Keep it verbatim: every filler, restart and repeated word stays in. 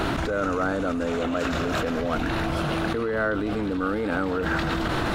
on a ride on the uh, Mighty Bluefin one. Here we are leaving the marina. We're